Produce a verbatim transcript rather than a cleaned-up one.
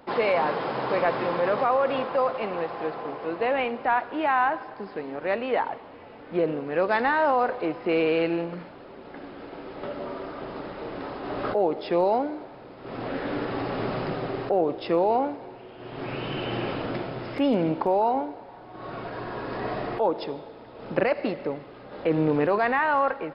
Seas, juega tu número favorito en nuestros puntos de venta y haz tu sueño realidad. Y el número ganador es el ocho, ocho, cinco, ocho. Repito, el número ganador es